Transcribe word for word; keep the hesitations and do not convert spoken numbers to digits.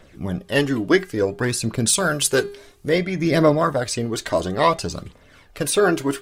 when Andrew Wakefield raised some concerns that maybe the M M R vaccine was causing autism, concerns which